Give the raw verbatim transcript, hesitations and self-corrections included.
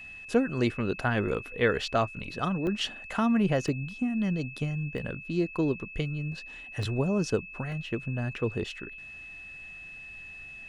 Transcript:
Certainly from the time of Aristophanes onwards, comedy has again and again been a vehicle of opinions as well as a branch of natural history.